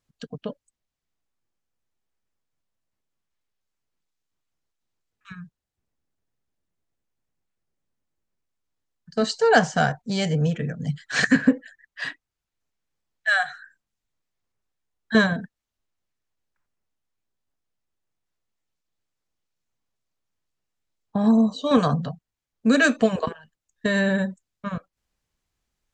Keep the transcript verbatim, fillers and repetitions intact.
てこと？うん。そしたらさ、家で見るよね。うん。ああ、そうなんだ。グルポンがある。へえ。うん。